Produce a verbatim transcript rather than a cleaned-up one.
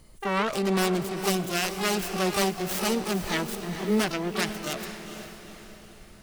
For, in a moment of danger, Grace would obey the same impulse and had never regretted it.